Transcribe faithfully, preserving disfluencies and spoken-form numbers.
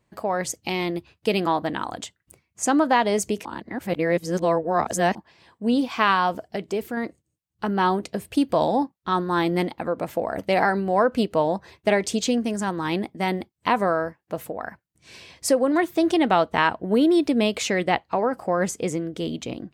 course and getting all the knowledge. Some of that is because we have a different amount of people online than ever before. There are more people that are teaching things online than ever before. So when we're thinking about that, we need to make sure that our course is engaging.